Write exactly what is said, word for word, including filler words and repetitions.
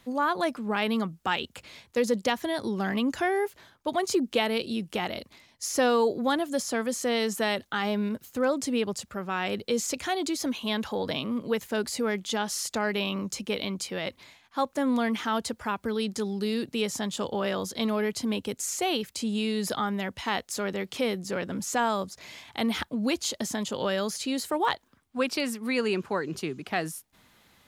A lot like riding a bike. There's a definite learning curve, but once you get it, you get it. So one of the services that I'm thrilled to be able to provide is to kind of do some hand-holding with folks who are just starting to get into it. Help them learn how to properly dilute the essential oils in order to make it safe to use on their pets or their kids or themselves, and which essential oils to use for what. Which is really important, too, because